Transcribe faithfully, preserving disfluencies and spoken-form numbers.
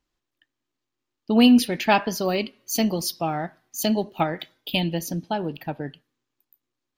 The wings were trapezoid, single-spar, single-part, canvas and plywood covered.